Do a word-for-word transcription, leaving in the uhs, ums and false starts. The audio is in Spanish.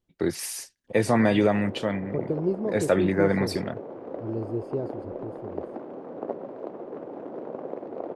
Pues eso me ayuda mucho Porque el en mismo Jesús estabilidad dice, emocional. y les decía a sus apóstoles,